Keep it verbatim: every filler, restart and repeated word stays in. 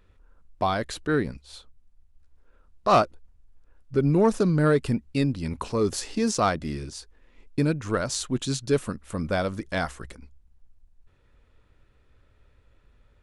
by experience. But the North American Indian clothes his ideas in a dress which is different from that of the African.